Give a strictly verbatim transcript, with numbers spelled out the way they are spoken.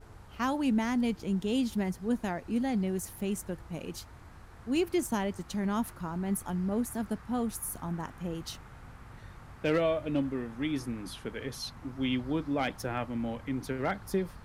How we manage engagement with our Yle News Facebook page. We've decided to turn off comments on most of the posts on that page. There are a number of reasons for this. We would like to have a more interactive